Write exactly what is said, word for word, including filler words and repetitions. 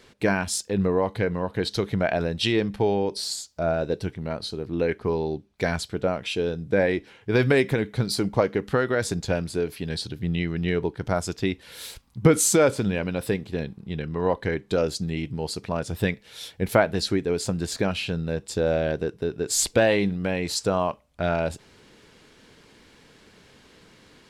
gas in Morocco. Morocco's talking about L N G imports. Uh, they're talking about sort of local gas production. They they've made kind of some quite good progress in terms of, you know, sort of new renewable capacity. But certainly, I mean, I think, you know, you know, Morocco does need more supplies. I think, in fact, this week there was some discussion that uh, that, that that Spain may start uh,